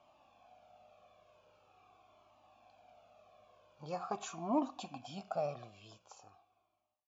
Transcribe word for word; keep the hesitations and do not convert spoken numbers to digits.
я хочу мультик дикая львица